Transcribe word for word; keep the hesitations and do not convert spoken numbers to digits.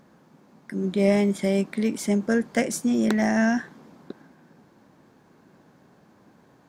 Kemudian saya klik sampel teksnya ialah